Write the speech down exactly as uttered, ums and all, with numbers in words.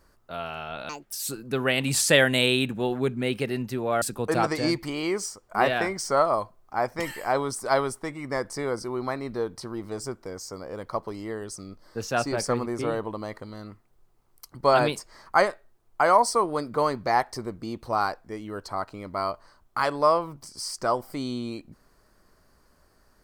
Uh, the Randy Serenade will would make it into our top into the ten. E Ps. I yeah. think so. I think I was I was thinking that too. As we might need to, to revisit this in, in a couple years and the South see if some of these are able to make them in. But I, mean, I I also went going back to the B plot that you were talking about. I loved stealthy